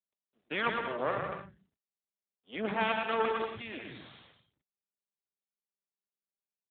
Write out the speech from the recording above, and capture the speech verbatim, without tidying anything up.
Therefore, you have no excuse.